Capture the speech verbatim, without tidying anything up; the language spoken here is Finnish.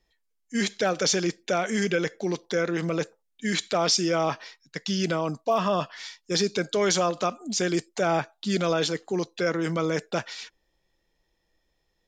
yhtäältä selittää yhdelle kuluttajaryhmälle yhtä asiaa, että Kiina on paha, ja sitten toisaalta selittää kiinalaiselle kuluttajaryhmälle, että